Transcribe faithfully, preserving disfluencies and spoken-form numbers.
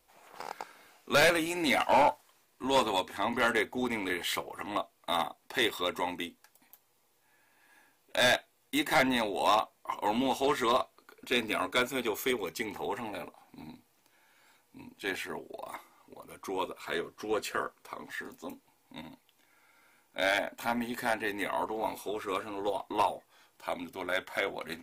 来了一鸟，落在我旁边这固定的手上了啊，配合装逼。哎，一看见我耳目喉舌，这鸟干脆就飞我镜头上来了。嗯嗯，这是我我的桌子，还有桌签儿、唐诗赠。嗯，哎，他们一看这鸟都往喉舌上落落，他们就都来拍我这